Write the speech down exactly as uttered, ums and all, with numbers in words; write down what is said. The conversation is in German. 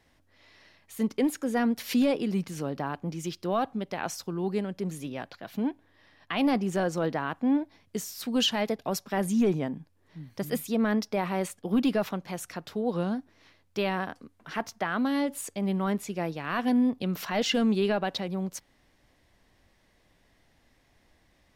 Es sind insgesamt vier Elitesoldaten, die sich dort mit der Astrologin und dem Seher treffen. Einer dieser Soldaten ist zugeschaltet aus Brasilien. Mhm. Das ist jemand, der heißt Rüdiger von Pescatore. Der hat damals in den neunziger Jahren im Fallschirmjägerbataillon